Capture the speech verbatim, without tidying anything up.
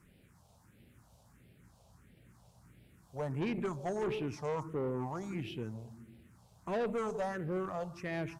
When he divorces her for a reason other than her unchaste